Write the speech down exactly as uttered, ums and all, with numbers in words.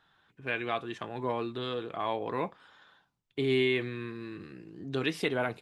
sei arrivato, diciamo, gold, a oro, e mh, dovresti arrivare anche